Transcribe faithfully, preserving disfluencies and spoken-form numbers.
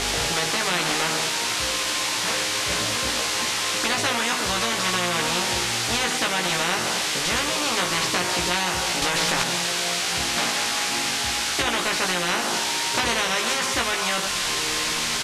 進めてまいります。皆さんもよくご存知のように、イエス様にはじゅうににんの弟子たちがいました。今日の箇所では彼らがイエス様によって